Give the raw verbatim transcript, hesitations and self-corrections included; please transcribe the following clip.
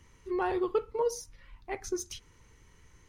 Algorithmus existiert.